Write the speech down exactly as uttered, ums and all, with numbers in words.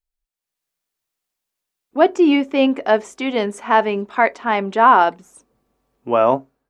What do you think of students having part-time jobs? Well,